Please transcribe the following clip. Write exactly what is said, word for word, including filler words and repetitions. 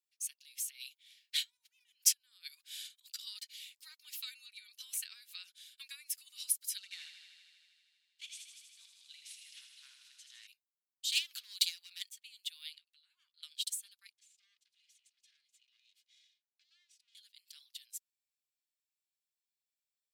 said Lucy. How are we meant to know? Oh, God, grab my phone, will you, and pass it over. I'm going to call the hospital again. This is not what Lucy had had planned for today. She and Claudia were meant to be enjoying a blowout lunch to celebrate the start of Lucy's maternity leave. A last meal of indulgence.